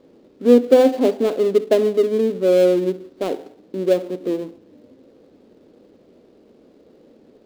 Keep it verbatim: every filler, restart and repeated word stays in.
Reuters has not independently verified either photo.